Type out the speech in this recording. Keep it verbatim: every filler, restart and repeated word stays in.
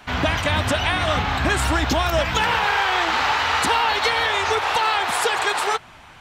Back out to Allen. His three-pointer. Bang! Tie game with five seconds remaining.